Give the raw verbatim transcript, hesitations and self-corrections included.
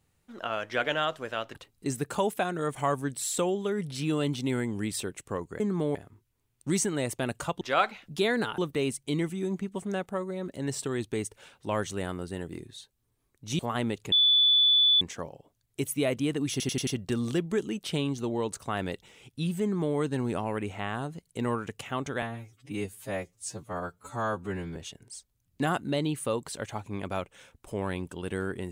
Uh, juggernaut without the... T- is the co-founder of Harvard's Solar Geoengineering Research Program. In more... Recently, I spent a couple Jug? Gernot of days interviewing people from that program, and this story is based largely on those interviews. G- climate con- control. It's the idea that we should, should, should deliberately change the world's climate even more than we already have in order to counteract the effects of our carbon emissions. Not many folks are talking about pouring glitter in